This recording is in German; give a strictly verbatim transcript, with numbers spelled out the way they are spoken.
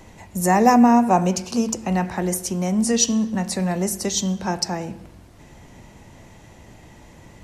Salama war Mitglied einer palästinensischen nationalistischen Partei.